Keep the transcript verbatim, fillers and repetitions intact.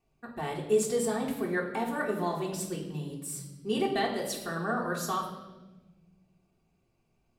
Our bed is designed for your ever-evolving sleep needs. Need a bed that's firmer or soft?